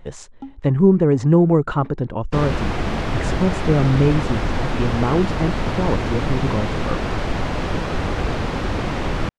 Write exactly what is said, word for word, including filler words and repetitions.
than whom there is no more competent authority, express their amazement at the amount and quality of Hildegard's work.